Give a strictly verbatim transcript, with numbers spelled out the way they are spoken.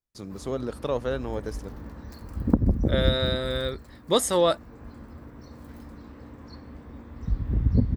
بس هو اللي اخترعه فعلا هو تسلا. أه بص هو